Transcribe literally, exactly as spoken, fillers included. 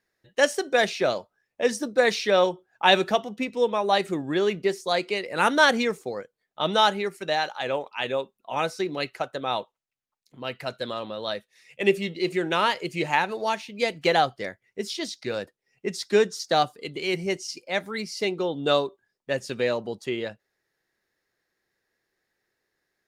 That's the best show. It's the best show. I have a couple people in my life who really dislike it, and I'm not here for it. I'm not here for that. I don't, I don't, honestly, might cut them out. Might cut them out of my life. And if you, if you're not, if you haven't watched it yet, get out there. It's just good. It's good stuff. It, it hits every single note that's available to you.